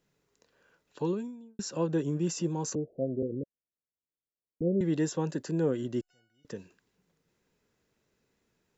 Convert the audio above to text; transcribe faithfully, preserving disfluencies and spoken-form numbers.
Following news of the invasive mussel from the many readers wanted to know if they can be eaten.